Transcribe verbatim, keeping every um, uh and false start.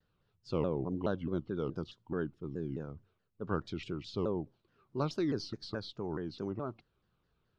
So I'm glad you went there. That's great for the uh, the practitioners. So last thing is success stories, and we don't